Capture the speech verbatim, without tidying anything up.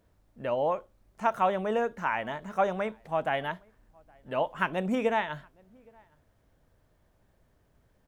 เดี๋ยวถ้าเขายังไม่เลิกถ่ายนะถ้าเขายังไม่พอใจนะเดี๋ยวหักเงินพี่ก็ได้อะ